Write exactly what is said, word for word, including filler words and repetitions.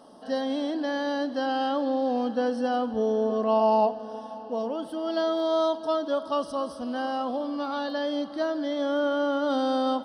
آتينا داود زبورا ورسلا قد قصصناهم عليك من